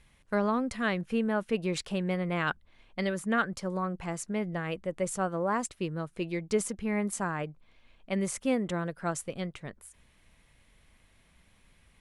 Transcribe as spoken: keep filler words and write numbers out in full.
For a long time, female figures came in and out, and it was not until long past midnight that they saw the last female figure disappear inside and the skin drawn across the entrance.